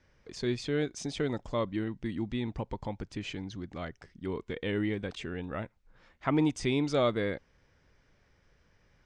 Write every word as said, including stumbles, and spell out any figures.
So if you're, since you're in a club, you'll be, you'll be in proper competitions with like your the area that you're in, right? How many teams are there?